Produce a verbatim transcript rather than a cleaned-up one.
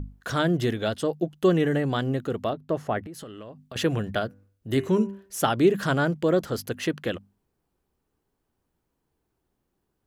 खान जिर्गाचो उक्तो निर्णय मान्य करपाक तो फाटीं सरलो अशें म्हण्टात, देखून साबीर खानान परत हस्तक्षेप केलो.